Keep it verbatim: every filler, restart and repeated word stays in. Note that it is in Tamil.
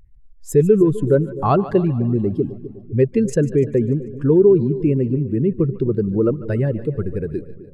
செல்லுலோசுடன் ஆல்கலி முன்னிலையில் மெத்தில் சல்பேட்டையும் குளோரோ ஈத்தேனையும் வினைப்படுத்துவதன் மூலம் தயாரிக்கப்படுகிறது.